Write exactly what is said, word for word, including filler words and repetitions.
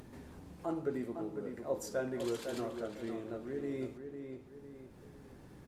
Unbelievable, Unbelievable work, outstanding work in our country, and I'm really, really